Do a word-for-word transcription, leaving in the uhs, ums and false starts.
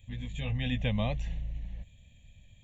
Widzów wciąż mieli temat.